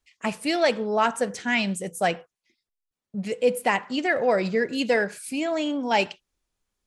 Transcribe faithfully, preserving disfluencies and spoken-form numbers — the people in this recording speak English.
I feel like lots of times it's like, it's that either or. You're either feeling like